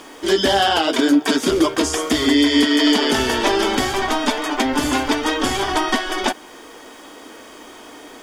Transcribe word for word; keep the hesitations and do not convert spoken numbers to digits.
للعب انت ثم قصتي